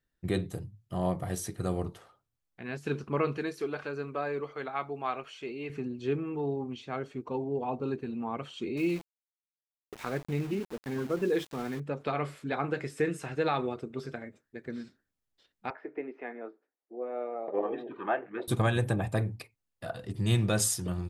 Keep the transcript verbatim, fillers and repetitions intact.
جدا، اه بحس كده برضو. يعني الناس اللي بتتمرن تنس يقول لك لازم بقى يروحوا يلعبوا ما اعرفش ايه في الجيم، ومش عارف يقووا عضلة ما اعرفش ايه وحاجات من دي. لكن البادل قشطة، يعني انت بتعرف اللي عندك السنس هتلعب وهتتبسط عادي، لكن عكس التنس يعني قصدي و... هو ميزته كمان ميزته كمان اللي انت محتاج اتنين بس من